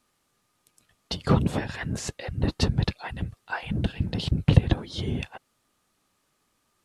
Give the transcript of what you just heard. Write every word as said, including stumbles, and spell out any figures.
Die Konferenz endete mit einem eindringlichen Plädoyer.